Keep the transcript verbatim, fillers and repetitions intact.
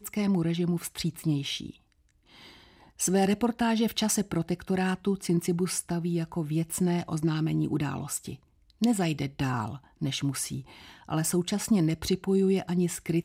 komunistickému režimu vstřícnější. Své reportáže v čase protektorátu Cincibus staví jako věcné oznámení události. Nezajde dál, než musí, ale současně nepřipojuje ani skryt